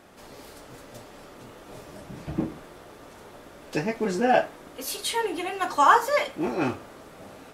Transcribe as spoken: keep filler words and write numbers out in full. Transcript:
The heck was that? Is he trying to get in the closet? Uh-uh.